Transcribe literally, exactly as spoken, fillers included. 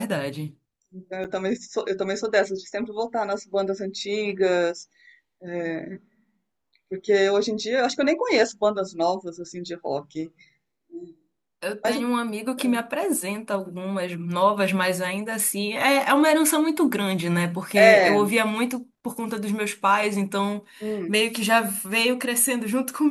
Verdade. Então, eu também sou, eu também sou dessas, de sempre voltar nas bandas antigas, é, porque hoje em dia eu acho que eu nem conheço bandas novas assim de rock. Eu Mas tenho um amigo que me apresenta algumas novas, mas ainda assim é, é uma herança muito grande, né? Porque eu é, ouvia muito por conta dos meus pais, então hum, meio que já veio crescendo junto